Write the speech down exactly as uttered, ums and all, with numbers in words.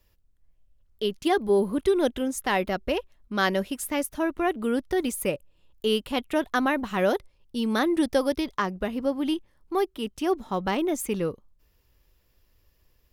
এতিয়া বহুতো নতুন ষ্টাৰ্টআপে মানসিক স্বাস্থ্যৰ ওপৰত গুৰুত্ব দিছে! এই ক্ষেত্ৰত আমাৰ ভাৰত ইমান দ্ৰুতগতিত আগবাঢ়িব বুলি মই কেতিয়াও ভবাই নাছিলো।